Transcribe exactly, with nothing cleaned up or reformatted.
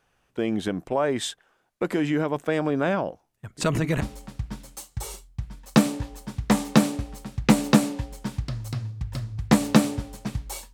things in place because you have a family now. Something can happen.